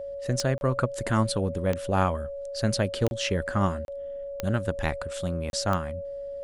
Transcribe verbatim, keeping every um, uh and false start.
Since I broke up the council with the Red Flower, since I killed Shere Khan, none of the pack could fling me aside.